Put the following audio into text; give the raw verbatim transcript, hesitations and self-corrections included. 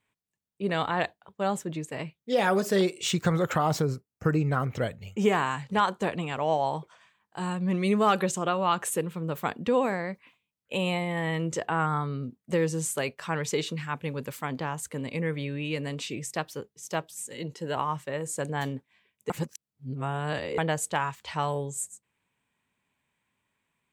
you know, I what else would you say? Yeah, I would say she comes across as pretty non-threatening. Yeah, not threatening at all. Um, and meanwhile, Griselda walks in from the front door, and um, there's this like conversation happening with the front desk and the interviewee, and then she steps steps into the office, and then the uh, front desk staff tells